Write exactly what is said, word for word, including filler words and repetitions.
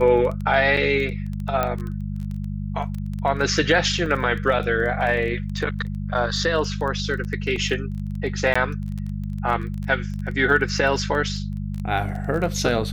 I, um, on the suggestion of my brother, I took a Salesforce certification exam. Um, have Have you heard of Salesforce? I heard of Salesforce.